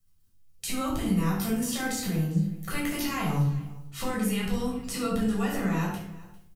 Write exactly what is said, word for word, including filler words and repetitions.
To open an app from the Start screen, click the tile. For example, to open the Weather app,